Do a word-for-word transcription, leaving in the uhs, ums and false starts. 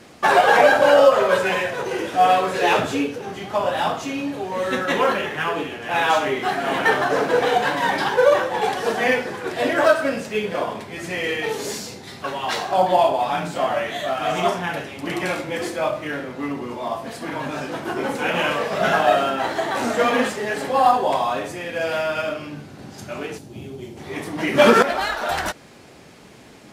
Painful, or was it, uh, was it ouchy? Would you call it ouchy, or? More than owie than ouchy. and, and your husband's ding dong, is it? A Wawa. Oh, Wawa, I'm sorry. Uh, he doesn't have a ding dong. We get them mixed up here in the woo-woo office. We don't know the difference. I know. Uh, so it's, it's Wawa. Is it, um... Oh, it's wee-wee. It's wee-wee.